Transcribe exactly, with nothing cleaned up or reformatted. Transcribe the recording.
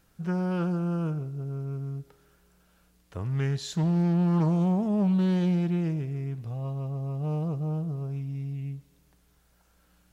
तमे सुनो मेरे भाई।